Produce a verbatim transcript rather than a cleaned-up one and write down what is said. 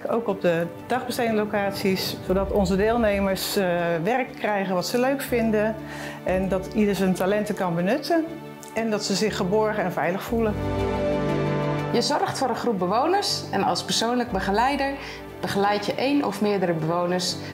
Ook op de dagbestedingslocaties, zodat onze deelnemers uh, werk krijgen wat ze leuk vinden en dat ieder zijn talenten kan benutten en dat ze zich geborgen en veilig voelen. Je zorgt voor een groep bewoners en als persoonlijk begeleider begeleid je één of meerdere bewoners